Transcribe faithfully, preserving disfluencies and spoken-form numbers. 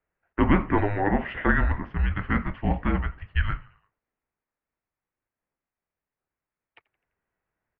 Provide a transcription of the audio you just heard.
يا بنت انا معرفش حاجة من الاسامي اللي فاتت فقلت يا بنت كيلة.